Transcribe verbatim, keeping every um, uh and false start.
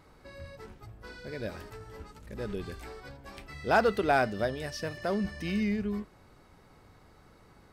Cadê ela? Cadê a doida? Lá do outro lado, vai me acertar um tiro.